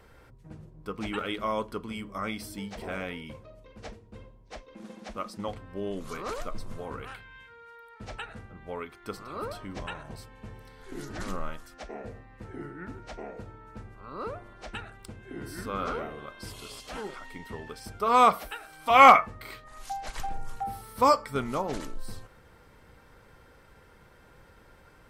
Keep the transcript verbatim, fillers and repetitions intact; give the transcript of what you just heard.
W A R W I C K. That's not Warwick, that's Warwick. And Warwick doesn't have two R's. Alright. So, let's just keep hacking through all this stuff! Fuck! Fuck the gnolls!